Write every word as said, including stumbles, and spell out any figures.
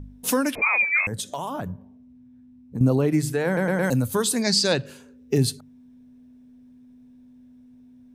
furniture. It's odd. And the lady's there, and the first thing I said is,